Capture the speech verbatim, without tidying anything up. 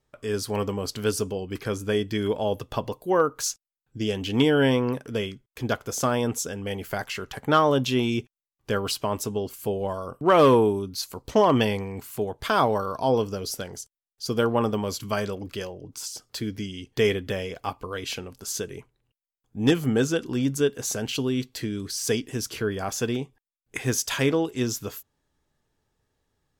is one of the most visible because they do all the public works, the engineering, they conduct the science and manufacture technology. They're responsible for roads, for plumbing, for power, all of those things. So they're one of the most vital guilds to the day-to-day operation of the city. Niv-Mizzet leads it essentially to sate his curiosity. His title is the